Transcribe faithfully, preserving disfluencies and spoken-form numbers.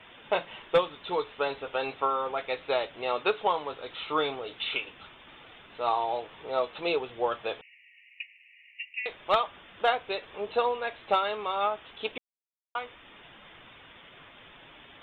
those are too expensive, and for, like I said, you know, this one was extremely cheap. So, you know, to me it was worth it. Well, that's it. Until next time, uh, keep your eye.